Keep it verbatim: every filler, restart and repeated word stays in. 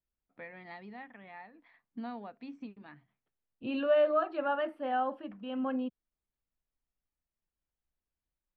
pero en la vida real, no, guapísima. Y luego llevaba ese outfit bien bonito.